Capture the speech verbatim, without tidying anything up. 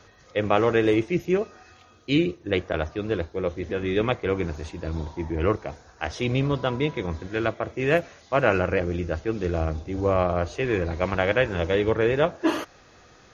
en valor el edificio y la instalación de la Escuela Oficial de Idiomas, que es lo que necesita el municipio de Lorca. Asimismo también que contemple las partidas para la rehabilitación de la antigua sede de la Cámara Agraria en la calle Corredera